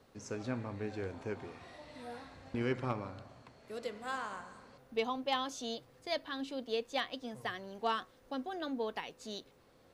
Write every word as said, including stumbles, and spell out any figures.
神像旁边觉得很特别。有。你会怕吗？有点怕、啊。卖方表示，这个芳寿伫咧遮已经三年外，原本拢无代志。